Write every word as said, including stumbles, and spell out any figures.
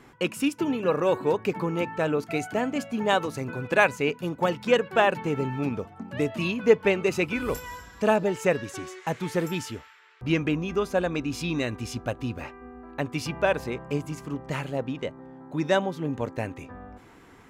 Existe un hilo rojo que conecta a los que están destinados a encontrarse en cualquier parte del mundo. De ti depende seguirlo. Travel Services, a tu servicio. Bienvenidos a la medicina anticipativa. Anticiparse es disfrutar la vida. Cuidamos lo importante.